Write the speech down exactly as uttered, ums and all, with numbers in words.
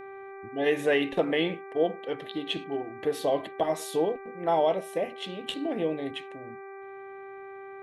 Mas aí também, pô, é porque, tipo, o pessoal que passou na hora certinha que morreu, né? Tipo,